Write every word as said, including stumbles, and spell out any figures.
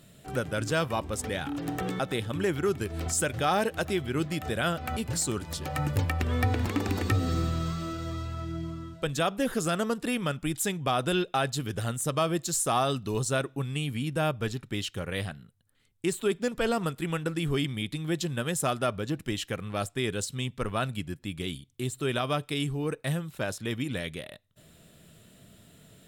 ਦਾ ਦਰਜਾ ਵਾਪਸ ਲਿਆ ਅਤੇ ਹਮਲੇ ਵਿਰੁੱਧ ਸਰਕਾਰ ਅਤੇ ਵਿਰੋਧੀ ਧਿਰਾਂ ਇੱਕ ਸੁਰ 'ਚ। ਪੰਜਾਬ ਦੇ ਖਜ਼ਾਨਾ ਮੰਤਰੀ ਮਨਪ੍ਰੀਤ ਸਿੰਘ ਬਾਦਲ ਅੱਜ ਵਿਧਾਨ ਸਭਾ ਵਿੱਚ ਸਾਲ ਦੋ ਹਜ਼ਾਰ ਉੱਨੀ ਵੀਹ ਦਾ ਬਜਟ ਪੇਸ਼ ਕਰ ਰਹੇ ਹਨ। ਇਸ ਤੋਂ ਇੱਕ ਦਿਨ ਪਹਿਲਾਂ ਮੰਤਰੀ ਮੰਡਲ ਦੀ ਹੋਈ ਮੀਟਿੰਗ ਵਿੱਚ ਨਵੇਂ ਸਾਲ ਦਾ ਬਜਟ ਪੇਸ਼ ਕਰਨ ਵਾਸਤੇ ਰਸਮੀ ਪ੍ਰਵਾਨਗੀ ਦਿੱਤੀ ਗਈ। ਇਸ ਤੋਂ ਇਲਾਵਾ ਕਈ ਹੋਰ ਅਹਿਮ ਫੈਸਲੇ ਵੀ ਲਏ ਗਏ।